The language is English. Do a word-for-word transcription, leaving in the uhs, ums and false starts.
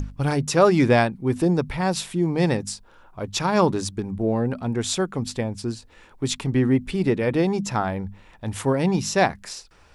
But I tell you that within the past few minutes, a child has been born under circumstances which can be repeated at any time and for any sex.